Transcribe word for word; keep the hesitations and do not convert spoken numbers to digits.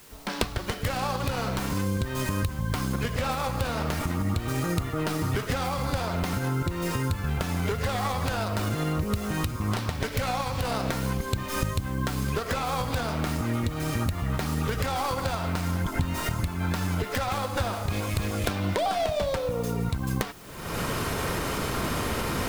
The governor, the governor, the governor, the governor, the governor, the governor, the governor, the governor. Woo!